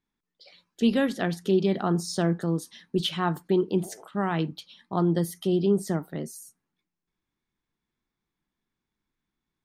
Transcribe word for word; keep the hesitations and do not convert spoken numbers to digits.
Figures are skated on circles which have been inscribed on the skating surface.